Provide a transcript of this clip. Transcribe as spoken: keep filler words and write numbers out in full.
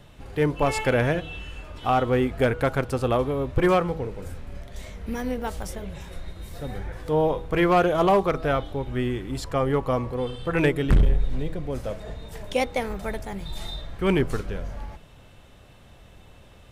Time pass करा है और भाई घर का खर्चा चलाओगे। परिवार में कौन कौन है? मम्मी पापा सब सब है। तो परिवार अलाउ करते हैं आपको भी इस काम यो काम करो पढ़ने के लिए? नहीं कब बोलता आपको? कहते हैं, पढ़ता नहीं। क्यों नहीं पढ़ते आप?